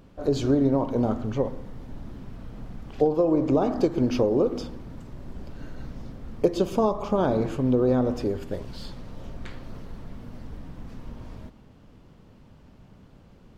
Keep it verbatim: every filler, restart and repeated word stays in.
is really not in our control. Although we'd like to control it, it's a far cry from the reality of things.